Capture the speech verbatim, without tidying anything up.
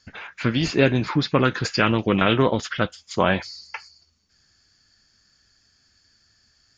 verwies er den Fußballer Cristiano Ronaldo auf Platz zwei.